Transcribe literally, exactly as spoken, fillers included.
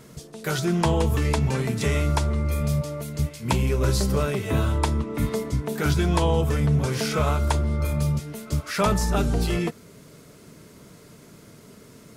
Каждый новый мой день, милость Твоя, каждый новый мой шаг, шанс от Тебя.